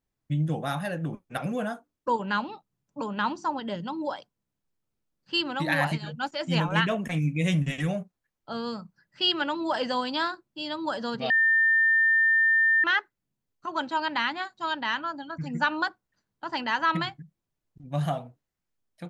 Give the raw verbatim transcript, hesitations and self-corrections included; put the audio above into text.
Mình đổ vào hay là đổ nóng luôn á? Đổ nóng, đổ nóng xong rồi để nó nguội. Khi mà nó Thì à nguội thì nó, nó sẽ thì nó dẻo mới lại. đông thành cái hình đấy đúng không? Ừ, khi mà nó nguội rồi nhá, khi nó nguội rồi thì Vâng. mát, không cần cho ngăn đá nhá, cho ngăn đá nó nó thành dăm mất, nó thành đá dăm ấy. Vâng. Cho